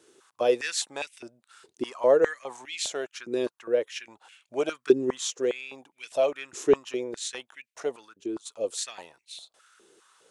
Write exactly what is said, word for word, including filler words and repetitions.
By this method, the ardor of research in that direction would have been restrained without infringing the sacred privileges of science.